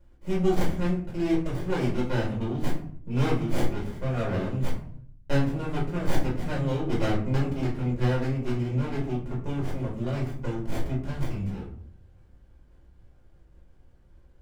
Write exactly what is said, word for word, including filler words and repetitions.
He was frankly afraid of animals, nervous with firearms, and never crossed the channel without mentally comparing the numerical proportion of lifeboats to passengers.